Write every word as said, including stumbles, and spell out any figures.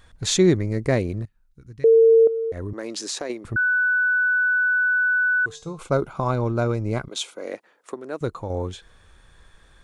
assuming again that the air remains the same from will still float high or low in the atmosphere from another cause.